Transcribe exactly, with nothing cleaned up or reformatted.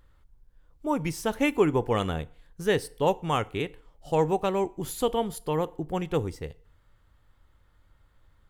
মই বিশ্বাসেই কৰিব পৰা নাই যে ষ্টক মাৰ্কেট সৰ্বকালৰ উচ্চতম স্তৰত উপনীত হৈছে!